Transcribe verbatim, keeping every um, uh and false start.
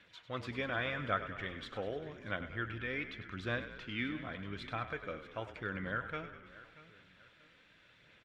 Once again, I am Doctor James Cole, and I'm here today to present to you my newest topic of healthcare in America.